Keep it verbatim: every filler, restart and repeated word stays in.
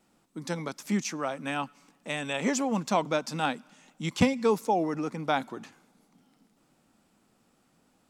We're talking about the future right now. And uh, here's what I want to talk about tonight. You can't go forward looking backward.